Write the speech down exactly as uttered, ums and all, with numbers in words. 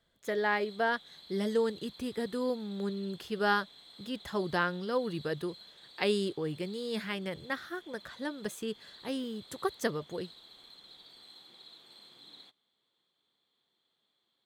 ꯆꯂꯥꯏꯕ ꯂꯂꯣꯟ ꯏꯇꯤꯛ ꯑꯗꯨ ꯃꯨꯟꯈꯤꯕꯒꯤ ꯊꯧꯗꯥꯡ ꯂꯧꯔꯤꯕ ꯑꯗꯨ ꯑꯩ ꯑꯣꯏꯒꯅꯤ ꯍꯥꯏꯅ ꯅꯍꯥꯛꯅ ꯈꯜꯂꯝꯕꯁꯤ ꯑꯩ ꯇꯨꯀꯠꯆꯕ ꯄꯣꯛꯏ꯫